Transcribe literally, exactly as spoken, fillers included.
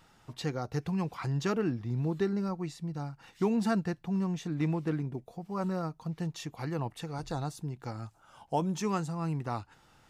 업체가 대통령 관저를 리모델링하고 있습니다. 용산 대통령실 리모델링도 코바나 컨텐츠 관련 업체가 하지 않았습니까? 엄중한 상황입니다.